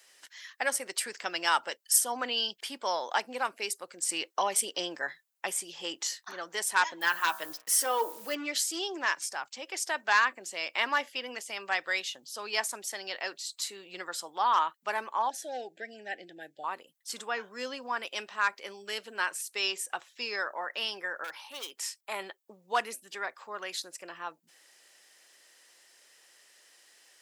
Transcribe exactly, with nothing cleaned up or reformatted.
I don't see the truth coming out, but so many people, I can get on Facebook and see, oh, I see anger. I see hate, you know, this happened, that happened. So when you're seeing that stuff, take a step back and say, am I feeding the same vibration? So yes, I'm sending it out to universal law, but I'm also bringing that into my body. So do I really want to impact and live in that space of fear or anger or hate? And what is the direct correlation that's going to have